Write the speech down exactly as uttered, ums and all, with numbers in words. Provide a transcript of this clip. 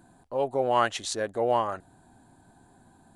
"Oh, go on," she said, "go on."